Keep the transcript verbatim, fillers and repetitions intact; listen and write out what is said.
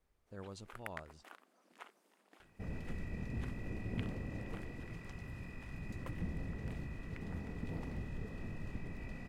There was a pause.